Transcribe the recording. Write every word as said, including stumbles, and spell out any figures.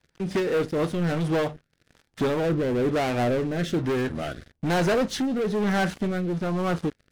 اینکه ارتباطمون هنوز با جناب آقای بابایی برقرار نشده. بله. نظرت چی بود راجع به حرفی که من گفتم محمد